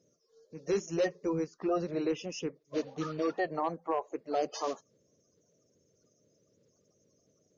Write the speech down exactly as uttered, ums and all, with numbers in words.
This led to his close relationship with the noted non-profit Lighthouse.